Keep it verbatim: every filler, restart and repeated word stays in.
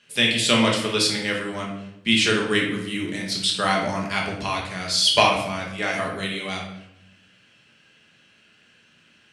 Thank you so much for listening, everyone. Be sure to rate, review, and subscribe on Apple Podcasts, Spotify, the iHeartRadio app.